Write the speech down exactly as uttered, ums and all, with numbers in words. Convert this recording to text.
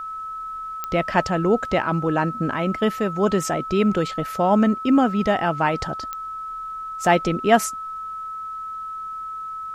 Der Katalog der ambulanten Eingriffe wurde seitdem durch Reformen immer wieder erweitert. Seit dem ersten